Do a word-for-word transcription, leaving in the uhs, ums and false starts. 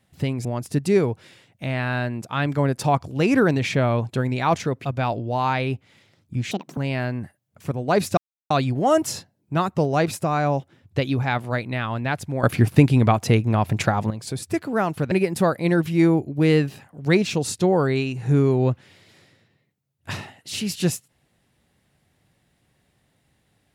things he wants to do. And I'm going to talk later in the show during the outro about why you should plan for the lifestyle you want, not the lifestyle that you have right now. And that's more if you're thinking about taking off and traveling. So stick around for that. I'm going to get into our interview with Rachel Story, who she's just